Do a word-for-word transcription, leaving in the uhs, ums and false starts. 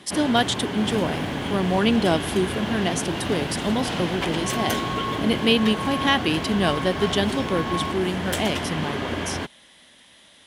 Still much to enjoy, for a mourning dove flew from her nest of twigs almost over Billy's head, and it made me quite happy to know that the gentle bird was brooding her eggs in my woods.